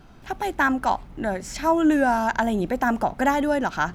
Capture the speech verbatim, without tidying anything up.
ถ้าไปตามเกาะเดี๋ยวเช่าเรืออะไรอย่างนี้ไปตามเกาะก็ได้ด้วยเหรอคะ